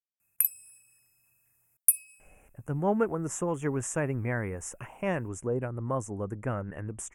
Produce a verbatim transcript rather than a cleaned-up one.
At the moment when the soldier was sighting Marius, a hand was laid on the muzzle of the gun and obstructed